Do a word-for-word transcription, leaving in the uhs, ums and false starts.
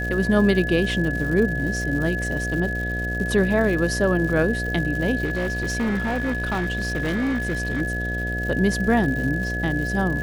There was no mitigation of the rudeness, in Lake's estimate, but Sir Harry was so engrossed and elated as to seem hardly conscious of any existence but Miss Brandon's and his own.